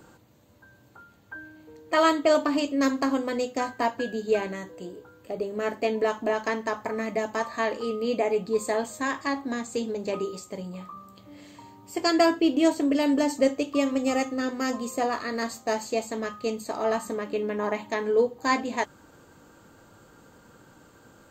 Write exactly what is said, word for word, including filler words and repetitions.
Talampil pahit enam tahun menikah tapi dihianati. Gading Martin belak-belakan tak pernah dapat hal ini dari Giselle saat masih menjadi istrinya. Skandal video sembilan belas detik yang menyeret nama Gisela Anastasia semakin seolah semakin menorehkan luka di hati